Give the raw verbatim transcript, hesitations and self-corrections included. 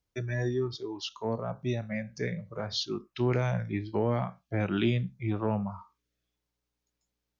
medio se buscó rápidamente infraestructura en Lisboa, Berlín y Roma.